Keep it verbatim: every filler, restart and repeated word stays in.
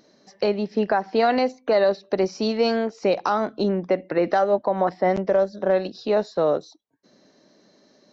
Las edificaciones que los presiden se han interpretado como centros religiosos.